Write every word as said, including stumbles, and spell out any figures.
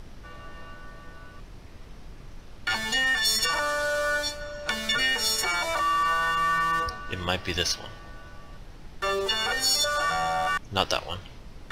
It might be this one. Not that one.